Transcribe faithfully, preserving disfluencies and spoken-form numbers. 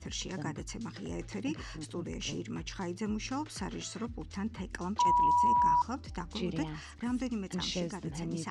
ეთერშია გადაცემა ღია ეთერი. სტუდიაში ირმა ჩხაიძე მუშაობს, სარეჟისორო პულტთან თეკლა მჭედლიძე გახლავთ. დაგვირგვინოთ რამდენიმე წამში გადაცემის